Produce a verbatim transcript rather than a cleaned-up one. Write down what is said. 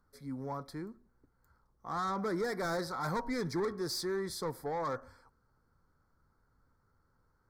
if you want to. Um, but yeah, guys, I hope you enjoyed this series so far.